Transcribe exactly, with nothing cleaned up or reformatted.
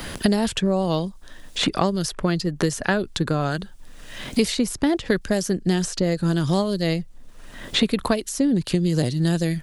And after all, she almost pointed this out to God, if she spent her present nest egg on a holiday, she could quite soon accumulate another.